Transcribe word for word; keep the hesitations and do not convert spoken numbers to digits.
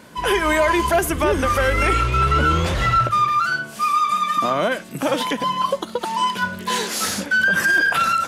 We already pressed the button apparently. All right. Okay.